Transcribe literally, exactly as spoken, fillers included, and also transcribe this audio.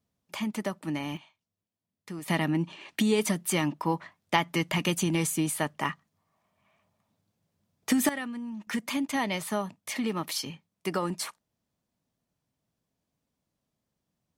텐트 덕분에 두 사람은 비에 젖지 않고 따뜻하게 지낼 수 있었다. 두 사람은 그 텐트 안에서 틀림없이 뜨거운 축